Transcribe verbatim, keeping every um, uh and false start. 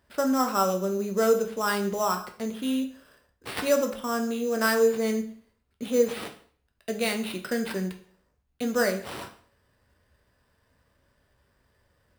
from Norrhala when we rode the flying block, and he sealed upon me when I was in his, again she crimsoned, embrace.